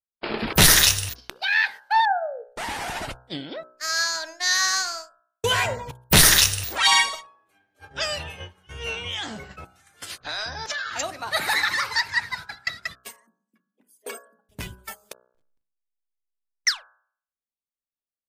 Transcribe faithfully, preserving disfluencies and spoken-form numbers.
Mm? Oh no! What? Huh?